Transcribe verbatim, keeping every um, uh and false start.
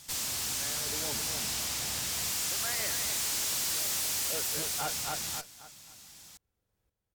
Man or the woman? The man. Uh, uh, I, I, I,